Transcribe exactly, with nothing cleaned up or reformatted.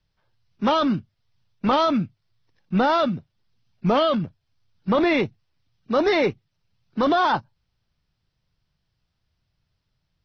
Mom! Mom! Mom! Mom! Mommy! Mommy! Mama!